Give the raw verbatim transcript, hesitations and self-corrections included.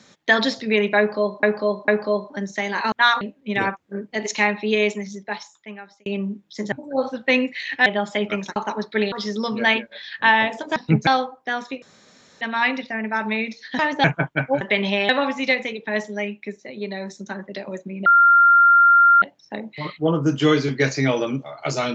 they'll just be really vocal, vocal, vocal, and say like, "Oh, now you know, yeah. I've been at this care for years, and this is the best thing I've seen since I've lots of things." Uh, they'll say things like, "Oh, that was brilliant," which is lovely. Yeah, yeah. Uh, sometimes they'll they'll speak their mind if they're in a bad mood. I've been here. Obviously, don't take it personally because you know sometimes they don't always mean it. So one of the joys of getting older, as I